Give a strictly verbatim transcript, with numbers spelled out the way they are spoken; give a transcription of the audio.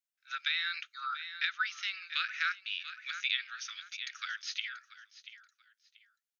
The band were everything but happy with the end result, declared Steer.